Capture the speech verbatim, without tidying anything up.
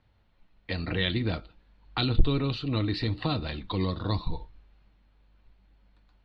En realidad, a los toros no les enfada el color rojo.